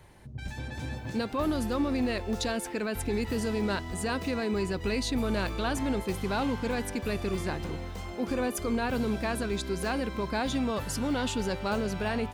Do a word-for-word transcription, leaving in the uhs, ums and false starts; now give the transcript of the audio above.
Na ponos domovine, u čast hrvatskim vitezovima, zapjevajmo i zaplešimo na glazbenom festivalu Hrvatski pleter u Zadru. U Hrvatskom narodnom kazalištu Zadar pokažimo svu našu zahvalnost branitelja